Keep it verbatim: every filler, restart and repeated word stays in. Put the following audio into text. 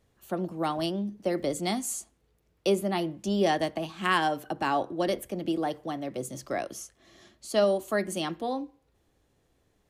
from growing their business is an idea that they have about what it's going to be like when their business grows. So, for example,